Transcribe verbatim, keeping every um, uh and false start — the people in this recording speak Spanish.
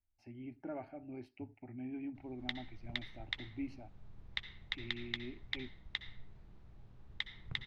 seguir trabajando esto por medio de un programa que se llama Startup Visa. Eh, el